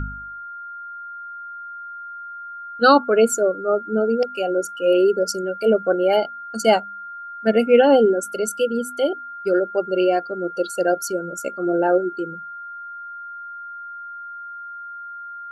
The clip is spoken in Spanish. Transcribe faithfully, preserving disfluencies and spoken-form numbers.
No, por eso, no, no digo que a los que he ido, sino que lo ponía, o sea, me refiero a de los tres que diste, yo lo pondría como tercera opción, o sea, como la última.